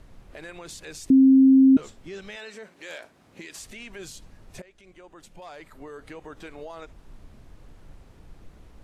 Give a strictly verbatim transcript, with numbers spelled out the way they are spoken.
And then was as you the manager? Yeah. He, Steve is taking Gilbert's bike where Gilbert didn't want it.